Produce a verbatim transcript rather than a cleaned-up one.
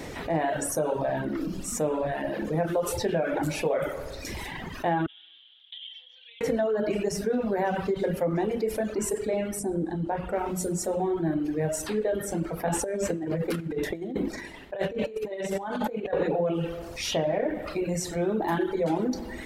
Uh, so um, so uh, we have lots to learn, I'm sure. Um, to know that in this room we have people from many different disciplines and, and backgrounds and so on, and we have students and professors and everything in between. But I think if there is one thing that we all share in this room and beyond,